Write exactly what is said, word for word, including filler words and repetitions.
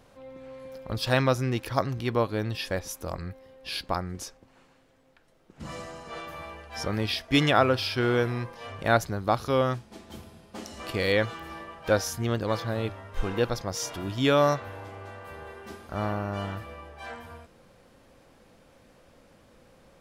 Und scheinbar sind die Kartengeberinnen Schwestern. Spannend. So, und die spielen ja alle schön. Er ist eine Wache. Okay. Dass niemand irgendwas manipuliert. Was machst du hier? Äh...